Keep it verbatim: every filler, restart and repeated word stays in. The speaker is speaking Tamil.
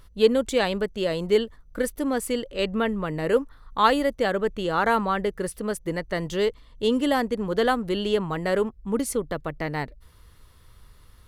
எண்ணூற்றி ஐம்பத்தி ஐந்தில் கிறிஸ்துமஸில் எட்மண்ட் மன்னரும், ஆயிரத்தி அறுபத்தி ஆறாம் ஆண்டு கிறிஸ்துமஸ் தினத்தன்று இங்கிலாந்தின் முதலாம் வில்லியம் மன்னரும் முடிசூட்டப்பட்டனர்.